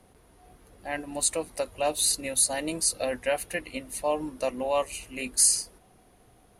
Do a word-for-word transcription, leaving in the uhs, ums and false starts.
And most of the club's new signings were drafted in from the lower leagues.